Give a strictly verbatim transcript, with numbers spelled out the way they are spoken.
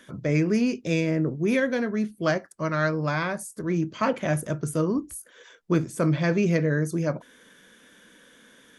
Bailey, and we are going to reflect on our last three podcast episodes with some heavy hitters. We have